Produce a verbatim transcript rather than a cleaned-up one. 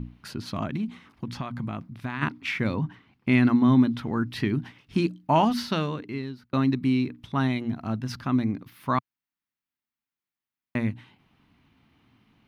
Society. We'll talk about that show in a moment or two. He also is going to be playing uh, this coming Friday